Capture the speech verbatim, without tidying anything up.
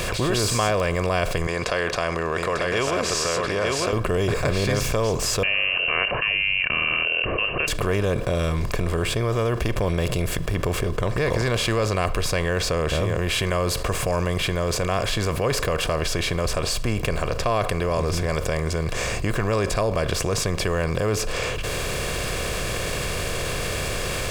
We were just smiling and laughing the entire time we were recording this episode. Yeah, it was so great. I mean, it felt so... It's great at um, conversing with other people and making f- people feel comfortable. Yeah, because, you know, she was an opera singer, so she, yep. you know, she knows performing. She knows, and not, she's a voice coach, so obviously she knows how to speak and how to talk and do all mm-hmm. those kind of things. And you can really tell by just listening to her. And it was...